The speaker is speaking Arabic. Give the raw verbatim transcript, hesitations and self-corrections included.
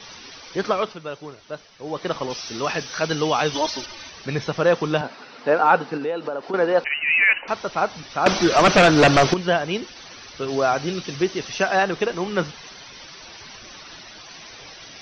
يطلع يقعد في البلكونه بس. هو كده خلاص الواحد خد اللي هو عايزه اصلا من السفريه كلها، فاهم؟ قعده اللي هي البلكونه ديت. حتى ساعات ساعات مثلا لما نكون زهقانين وقاعدين في البيت في الشقه يعني وكده، نقوم ننزل